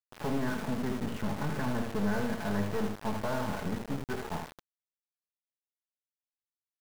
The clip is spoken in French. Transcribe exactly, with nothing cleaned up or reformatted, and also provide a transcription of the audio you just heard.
Première compétition internationale à laquelle prend part l'équipe de France.